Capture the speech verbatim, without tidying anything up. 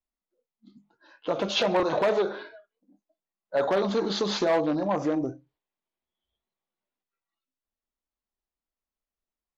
Já está te chamando, é quase, é quase um serviço social, não é nem uma venda.